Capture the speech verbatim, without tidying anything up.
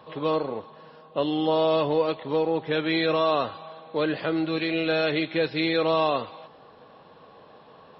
أكبر الله أكبر كبيرا والحمد لله كثيرا